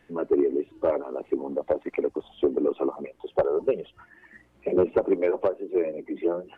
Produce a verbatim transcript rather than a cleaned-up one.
materiales para la segunda fase, que es la construcción de los alojamientos para los niños. En esta primera fase se benefician